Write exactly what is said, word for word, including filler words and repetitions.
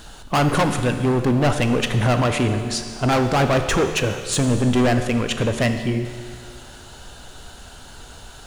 I am confident you will do nothing which can hurt my feelings, and I will die by torture sooner than do anything which could offend you.